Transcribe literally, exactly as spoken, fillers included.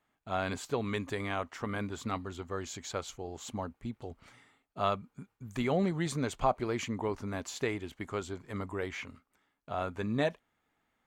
uh, and is still minting out tremendous numbers of very successful, smart people. Uh, the only reason there's population growth in that state is because of immigration. Uh, the net